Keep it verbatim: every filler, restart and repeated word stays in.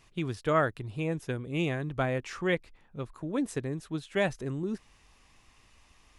He was dark and handsome and, by a trick of coincidence, was dressed in loose